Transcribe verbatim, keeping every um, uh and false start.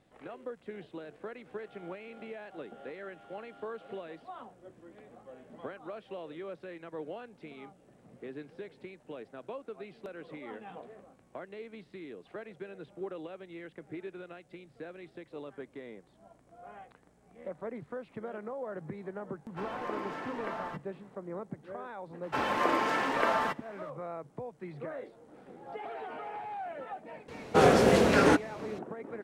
Number two sled, Freddie Fritsch and Wayne Diatley. They are in twenty-first place. Brent Rushlaw, the U S A number one team, is in sixteenth place. Now, both of these sledders here are Navy SEALs. Freddie's been in the sport eleven years, competed in the nineteen seventy-six Olympic Games. Yeah, Freddie Fritsch came out of nowhere to be the number two driver in the ski competition from the Olympic trials, and they competitive, uh, both these guys.